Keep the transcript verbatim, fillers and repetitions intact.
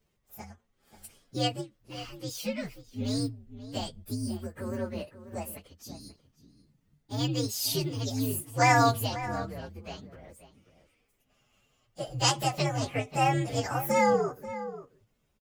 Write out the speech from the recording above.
So, yeah, they, they should have made that D look a little bit less like a G. And they shouldn't have used well, the exact logo of the Bang Bros. It, that definitely hurt them. It also